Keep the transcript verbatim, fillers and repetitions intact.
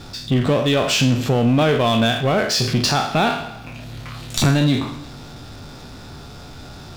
You've got the option for mobile networks if you tap that, and then you